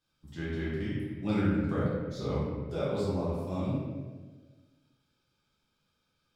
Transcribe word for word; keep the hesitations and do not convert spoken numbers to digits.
J J P, Leonard and Brett. So that was a lot of fun.